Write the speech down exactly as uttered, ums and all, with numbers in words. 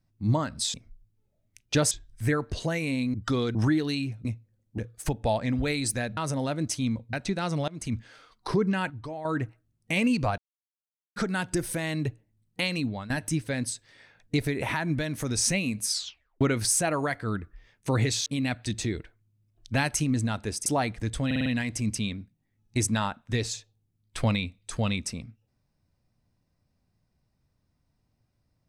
months. Just they're playing good, really football in ways that twenty eleven team, that two thousand eleven team could not guard anybody, could not defend anyone. That defense, if it hadn't been for the Saints, would have set a record for his ineptitude. That team is not this team. It's like the twenty nineteen team is not this twenty twenty team.